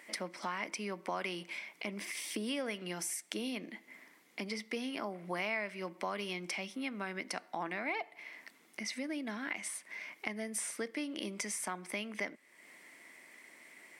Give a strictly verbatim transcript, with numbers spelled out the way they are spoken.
to apply it to your body and feeling your skin and just being aware of your body and taking a moment to honor it is really nice. And then slipping into something that